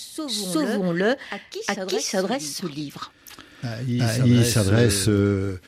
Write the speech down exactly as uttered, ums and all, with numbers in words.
sauvons-le. À qui s'adresse ce livre ? Il s'adresse, il s'adresse euh,